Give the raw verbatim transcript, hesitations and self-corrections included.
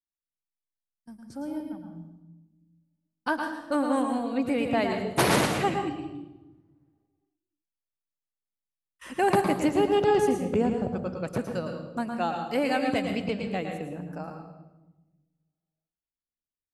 なんかそういうのも。あ、うんうんうん、見てみたいです。でもなんか自分の両親に出会ったとことかちょっとなんか映画みたいに見てみたいですよね。なんか